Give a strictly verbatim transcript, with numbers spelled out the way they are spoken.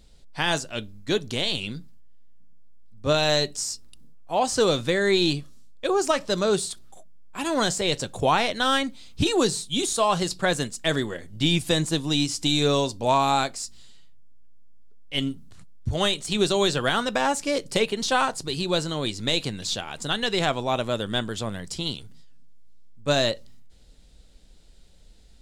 has a good game, but also a very, it was like the most, I don't want to say it's a quiet nine. He was, you saw his presence everywhere. Defensively, steals, blocks, and points. He was always around the basket, taking shots, but he wasn't always making the shots. And I know they have a lot of other members on their team, but